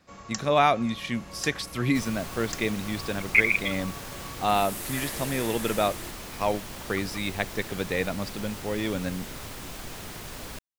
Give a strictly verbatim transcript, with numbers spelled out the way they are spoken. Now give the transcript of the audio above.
You go out and you shoot six threes in that first game in Houston, have a great game. Uh, can you just tell me a little bit about how crazy, hectic of a day that must have been for you, and then